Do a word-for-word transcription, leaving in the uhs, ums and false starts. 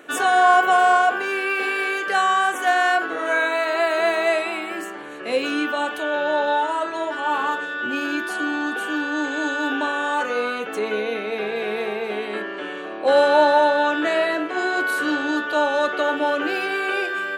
Suffer me does embrace, Eiva to aloha ni tutu marete. O nembutsu to tomo ni